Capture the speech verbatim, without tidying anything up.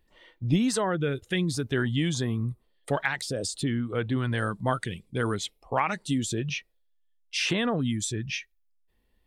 These are the things that they're using for access to uh, doing their marketing. There was product usage, channel usage,